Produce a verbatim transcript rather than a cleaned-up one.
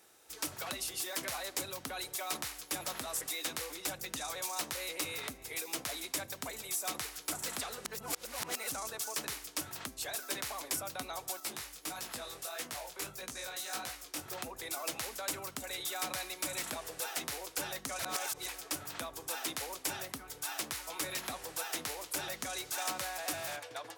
ਕਾਲੇ ਸ਼ੀਸ਼ੇ ਕਰਾਏ ਪਹਿਲੋਂ ਕਾਲੀ ਕਾਰ ਕਹਿੰਦਾ ਦੱਸ ਕੇ ਜਦੋਂ ਵੀ ਜੱਟ ਜਾਵੇ ਮਾਤੇ ਖੇਡ ਮੁਕਾਈ ਜੱਟ ਪਹਿਲੀ ਸਾਲ ਤੇ ਚੱਲ ਮੈਨੇ ਤਾਂ ਦੇ ਪੁੱਤ ਸ਼ਹਿਰ ਤੇਰੇ ਭਾਵੇਂ ਸਾਡਾ ਨਾਂ ਪੁੱਛੀ ਨਾ ਚੱਲਦਾ ਏ ਕਾਬਿਲ ਤੇ ਤੇਰਾ ਯਾਰ ਤੂੰ ਮੋਢੇ ਨਾਲ ਮੋਢਾ ਜੋੜ ਖੜੇ ਯਾਰ ਨੀ ਮੇਰੇ ਡੱਬ ਬੱਤੀ ਬੋਰ ਥੱਲੇ ਕੜਾ ਡੱਬ ਬੱਤੀ ਬੋਰ ਥੱਲੇ ਉਹ ਮੇਰੇ ਡੱਬ ਬੱਤੀ ਬੋਰ ਥੱਲੇ ਕਾਲੀ ਕਾਰ ਹੈ ਡੱਬ